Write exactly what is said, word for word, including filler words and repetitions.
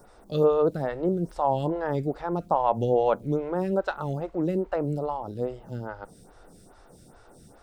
เออ แต่นี่มันซ้อมไง กูแค่มาต่อบท มึงแม่งก็จะเอาให้กูเล่นเต็มตลอดเลยห่า